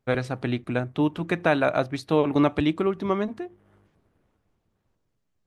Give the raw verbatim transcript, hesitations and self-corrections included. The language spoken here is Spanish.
ver esa película. ¿Tú, tú qué tal? ¿Has visto alguna película últimamente?